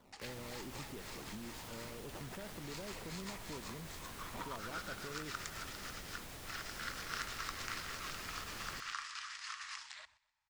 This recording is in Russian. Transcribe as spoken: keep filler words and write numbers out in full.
э, этикетку. И э, очень часто бывает, что мы находим слова, которые...